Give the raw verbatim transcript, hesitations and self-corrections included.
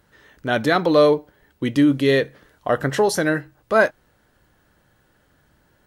Now down below, we do get our control center, but